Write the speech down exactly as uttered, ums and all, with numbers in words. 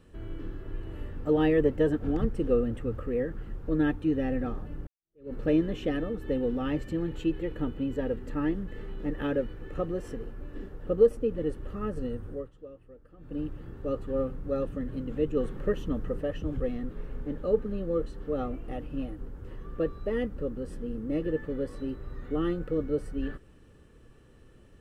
A liar that doesn't want to go into a career will not do that at all. They will play in the shadows. They will lie, steal, and cheat their companies out of time and out of publicity. Publicity that is positive works well for a company, works well for an individual's personal professional brand, and openly works well at hand. But bad publicity, negative publicity, lying publicity,